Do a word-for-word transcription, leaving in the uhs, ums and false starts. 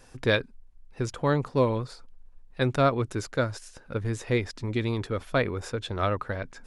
looked at his torn clothes and thought with disgust of his haste in getting into a fight with such an autocrat.